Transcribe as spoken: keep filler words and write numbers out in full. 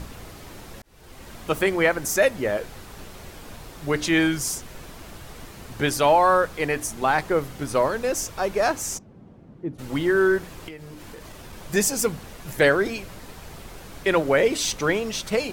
the thing we haven't said yet, which is bizarre in its lack of bizarreness, I guess. It's weird in... This is a very, in a way, strange take